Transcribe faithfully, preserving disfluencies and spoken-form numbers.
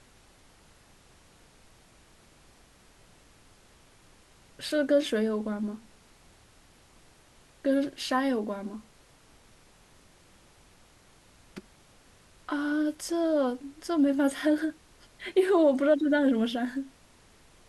是跟水有关吗？跟山有关吗？啊，这这没法猜了，因为我不知道这叫什么山。